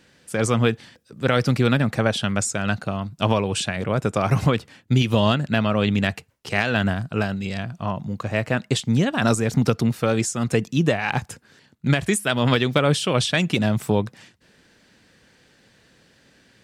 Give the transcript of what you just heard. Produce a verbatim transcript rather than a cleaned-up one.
Érzem, hogy rajtunk kívül nagyon kevesen beszélnek a, a valóságról, tehát arról, hogy mi van, nem arról, hogy minek kellene lennie a munkahelyeken, és nyilván azért mutatunk fel viszont egy ideát, mert tisztában vagyunk vele, hogy soha senki nem fog